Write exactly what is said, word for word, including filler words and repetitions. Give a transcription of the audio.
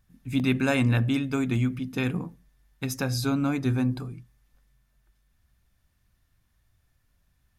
Videblaj en la bildoj de Jupitero estas zonoj de ventoj.